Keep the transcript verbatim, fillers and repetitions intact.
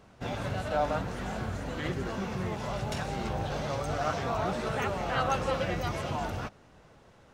Stellen.